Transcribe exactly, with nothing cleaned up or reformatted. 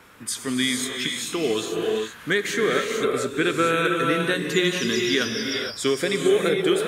It's from these cheap stores. Make sure that there's a bit of a, an indentation in here. So if any water does